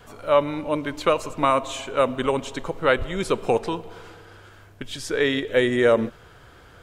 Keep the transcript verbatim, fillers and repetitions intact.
Um, on the twelfth of March, um, we launched the Copyright User Portal, which is a, a um,